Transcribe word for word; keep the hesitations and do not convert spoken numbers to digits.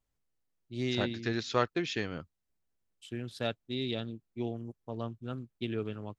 Ye- Sertlik derecesi farklı bir şey mi? Suyun sertliği yani yoğunluk falan filan geliyor benim